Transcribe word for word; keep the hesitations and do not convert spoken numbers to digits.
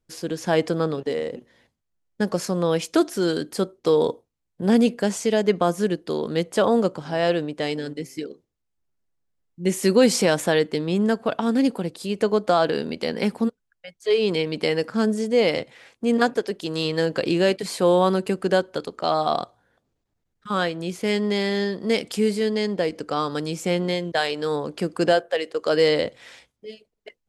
するサイトなので、なんかその一つちょっと何かしらでバズるとめっちゃ音楽流行るみたいなんですよ。で、すごいシェアされてみんなこれ、あ、何これ聞いたことあるみたいな、え、このめっちゃいいねみたいな感じで、になった時になんか意外と昭和の曲だったとか、はい、にせんねん、ね、きゅうじゅうねんだいとか、まあ、にせんねんだいの曲だったりとかで、で